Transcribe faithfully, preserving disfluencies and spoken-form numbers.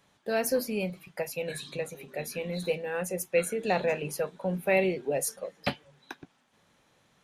Todas sus identificaciones y clasificaciones de nuevas especies las realizó Confield y Westcott.